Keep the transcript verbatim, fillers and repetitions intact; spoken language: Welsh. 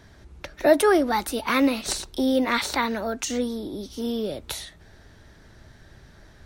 Rydw i wedi ennill un allan o dri i gyd.